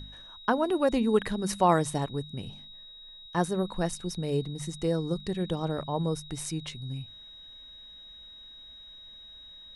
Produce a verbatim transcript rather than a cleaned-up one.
I wonder whether you would come as far as that with me." As the request was made, Missus Dale looked at her daughter almost beseechingly.